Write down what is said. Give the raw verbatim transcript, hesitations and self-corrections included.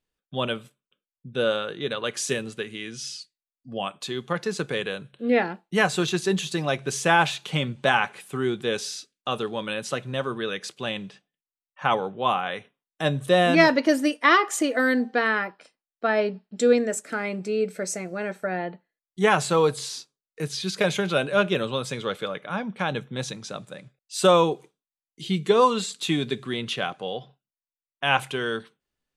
one of the, you know, like sins that he's want to participate in. Yeah. Yeah. So it's just interesting. Like the sash came back through this other woman. It's like never really explained how or why. And then. Yeah, because the axe he earned back by doing this kind deed for Saint Winifred. Yeah. So it's, it's just kind of strange. And again, it was one of those things where I feel like I'm kind of missing something. So he goes to the Green Chapel after